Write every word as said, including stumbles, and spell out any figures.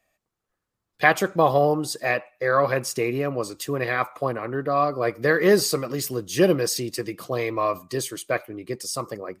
Patrick Mahomes at Arrowhead Stadium was a two and a half point underdog. Like there is some at least legitimacy to the claim of disrespect when you get to something like